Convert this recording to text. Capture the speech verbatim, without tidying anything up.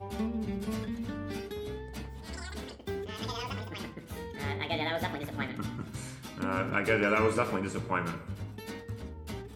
I guess, yeah, that was definitely disappointment. uh, I guess, yeah, that was definitely disappointment.